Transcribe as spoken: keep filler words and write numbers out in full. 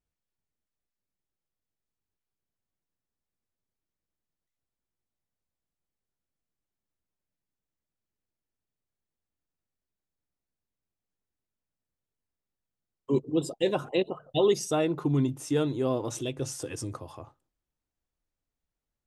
Du musst einfach, einfach ehrlich sein, kommunizieren, ihr was Leckeres zu essen kochen.